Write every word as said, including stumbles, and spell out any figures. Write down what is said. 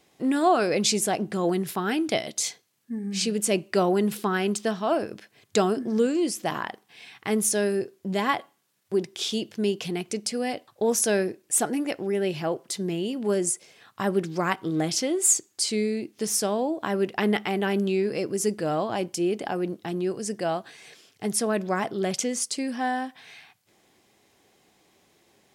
no. And she's like, go and find it. Mm. She would say, go and find the hope. Don't lose that. And so that would keep me connected to it. Also, something that really helped me was I would write letters to the soul. I would, and, and I knew it was a girl. I did. I would, I knew it was a girl. And so I'd write letters to her.